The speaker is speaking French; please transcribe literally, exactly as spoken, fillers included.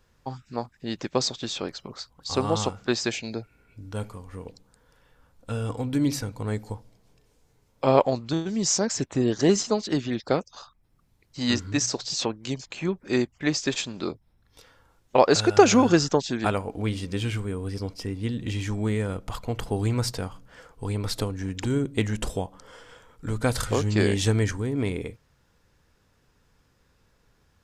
Oh, non, il était pas sorti sur Xbox. Seulement sur Ah, PlayStation deux. d'accord, je vois. Euh, en deux mille cinq, on a eu quoi? Euh, en deux mille cinq, c'était Resident Evil quatre qui était Mhm. sorti sur GameCube et PlayStation deux. Alors, est-ce que t'as joué au Euh, Resident Evil? alors, oui, j'ai déjà joué au Resident Evil. J'ai joué euh, par contre au remaster. Au remaster du deux et du trois. Le quatre, je n'y ai Ok. jamais joué, mais